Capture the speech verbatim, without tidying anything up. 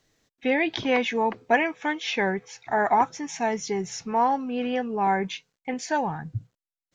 Very casual button-front shirts are often sized as small, medium, large, and so on.